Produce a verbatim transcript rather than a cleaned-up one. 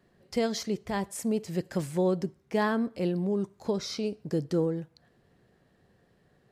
יותר שליטה עצמית וכבוד גם אל מול קושי גדול.